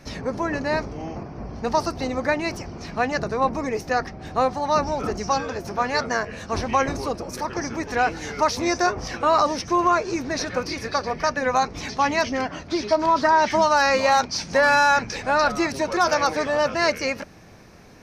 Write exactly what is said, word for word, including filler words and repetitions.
Вы поняли, да? На фасад меня не выгоняйте. А нет, а то его выгонюсь так. А половая волосы, не понравится, понятно? Ошибали в соту. Спокойно, быстро. Пошли это, а, Лужкова и, значит, тридцать как Кадырова. Понятно? Кишка молодая, половая я. Да, а, в девять утра там особенно, знаете,